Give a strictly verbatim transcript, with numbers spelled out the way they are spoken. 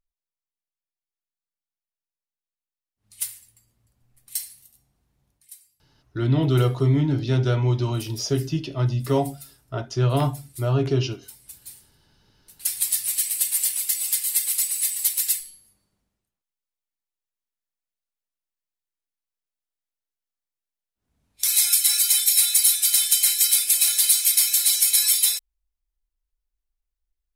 Le nom de la commune vient d'un mot d'origine celtique indiquant un terrain marécageux.